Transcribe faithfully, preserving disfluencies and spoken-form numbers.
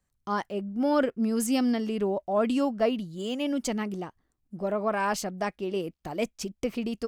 ಆ Egmore ಮ್ಯೂಸಿಯಂನಲ್ಲಿರೋ audio guide ಏನೇನೂ ಚೆನಾಗಿಲ್ಲ, ಗೊರಗೊರ ಶಬ್ದ ಕೇಳಿ ತಲೆ ಚಿಟ್ಟ್ ಹಿಡೀತು.